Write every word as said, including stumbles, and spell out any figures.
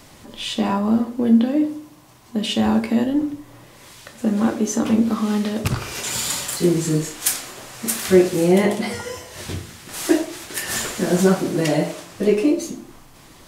shower window, the shower curtain, because there might be something behind it. Jesus, it freaked me out. There was nothing there, but it keeps